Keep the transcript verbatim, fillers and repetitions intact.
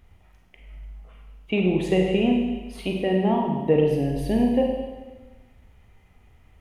Tiwlafin si tama dderz-nsent.